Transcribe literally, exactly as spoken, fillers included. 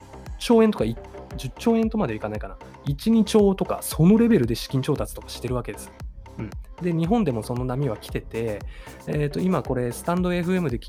ちょうえんとかじゅっちょうえんとまでいかないかな。いち、にちょうとかそのレベルで資金調達とかしてるわけです。うん、で日本でもその波は来てて、えー、と今これスタンド エフエム で聞